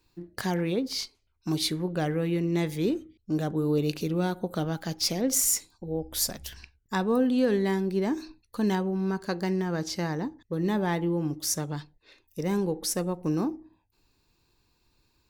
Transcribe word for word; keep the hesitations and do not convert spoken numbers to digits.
Carriage mu kibuga Royal Navy nga bwewerekerwako Kabaka Charles owookusatu. Aboolyo Olangira ko n'ab'omu maka ga Nnaabakyala bonna baaliwo mu kusaba era ng'okusaba kuno